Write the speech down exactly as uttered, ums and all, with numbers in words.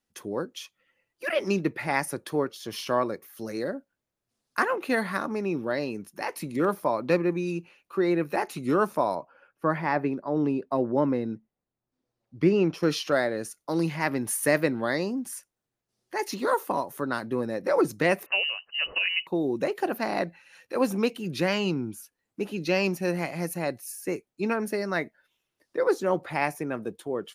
torch. You didn't need to pass a torch to Charlotte Flair. I don't care how many reigns. That's your fault. W W E Creative, that's your fault for having only a woman being Trish Stratus, only having seven reigns. That's your fault for not doing that. There was Beth. Cool. They could have had, there was Mickie James. Mickie James has, has had six. You know what I'm saying? Like, there was no passing of the torch